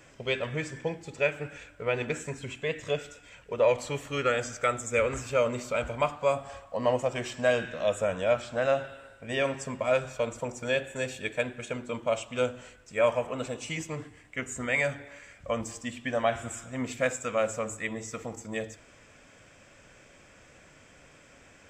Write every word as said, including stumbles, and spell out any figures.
probiert am höchsten Punkt zu treffen. Wenn man ein bisschen zu spät trifft oder auch zu früh, dann ist das Ganze sehr unsicher und nicht so einfach machbar. Und man muss natürlich schnell da sein, ja, schnelle Bewegung zum Ball, sonst funktioniert es nicht. Ihr kennt bestimmt so ein paar Spieler, die auch auf Unterschnitt schießen, gibt es eine Menge. Und die spielen dann meistens ziemlich feste, weil es sonst eben nicht so funktioniert.